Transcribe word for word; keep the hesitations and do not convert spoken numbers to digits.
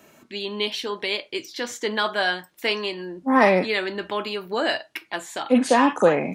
the initial bit. It's just another thing in, right. you know, in the body of work as such. Exactly.